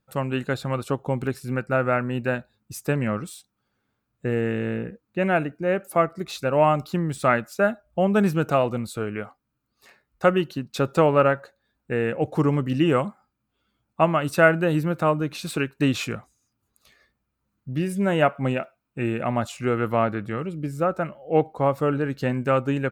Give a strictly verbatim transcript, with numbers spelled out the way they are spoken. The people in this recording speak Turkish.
platformda ilk aşamada çok kompleks hizmetler vermeyi de istemiyoruz. Ee, genellikle hep farklı kişiler o an kim müsaitse ondan hizmet aldığını söylüyor. Tabii ki çatı olarak e, o kurumu biliyor ama içeride hizmet aldığı kişi sürekli değişiyor. Biz ne yapmayı e, amaçlıyor ve vaat ediyoruz? Biz zaten o kuaförleri kendi adıyla